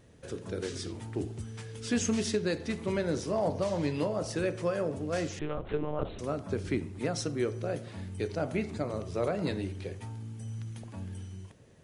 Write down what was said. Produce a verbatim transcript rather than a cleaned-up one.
Те recimo tu. Svi su mislili da je Tito mene zvao, dao mi novac i rekao, evo, Bulajić, imate novac, radite film. Ja sam bio taj, jer ta bitka za ranjenike